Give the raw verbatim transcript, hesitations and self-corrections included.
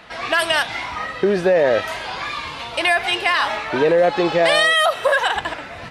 Nunga. Who's there? Interrupting cow. The interrupting cow. Ew!